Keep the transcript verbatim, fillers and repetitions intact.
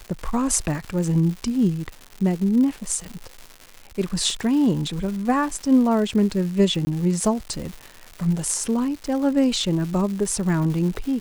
The prospect was indeed magnificent. It was strange what a vast enlargement of vision resulted from the slight elevation above the surrounding peaks.